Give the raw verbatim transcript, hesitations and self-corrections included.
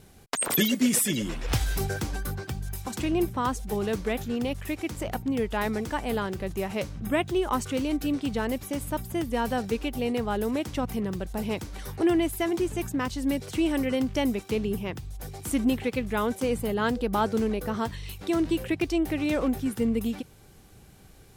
B B C. Australian fast bowler Brett Lee ने cricket से अपनी रिटायरमेंट का ऐलान कर दिया है। ब्रेट ली ऑस्ट्रेलियन टीम की जानिब से सबसे ज्यादा विकेट लेने वालों में चौथे नंबर पर हैं। उन्होंने छिहत्तर मैचेस में तीन सौ दस विकेटें ली हैं। सिडनी क्रिकेट ग्राउंड से इस ऐलान के बाद उन्होंने कहा कि उनकी क्रिकेटिंग करियर उनकी जिंदगी की